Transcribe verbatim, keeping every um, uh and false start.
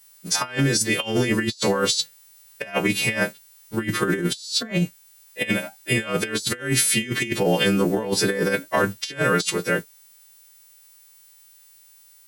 time is the only resource that we can't reproduce. Right. And, you know, there's very few people in the world today that are generous with their